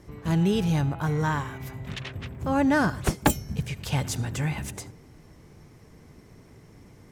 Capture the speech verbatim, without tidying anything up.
I need him alive. Or not, if you catch my drift.